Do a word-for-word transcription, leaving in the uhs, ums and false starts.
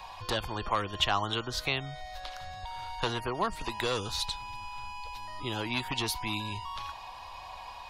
definitely part of the challenge of this game. Because if it weren't for the ghost, you know, you could just be